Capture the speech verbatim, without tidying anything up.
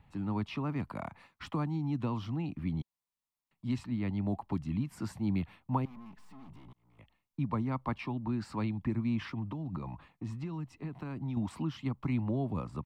человека, что они не должны винить, если я не мог поделиться с ними моими сведениями, ибо я почел бы своим первейшим долгом сделать это, не услышь я прямого за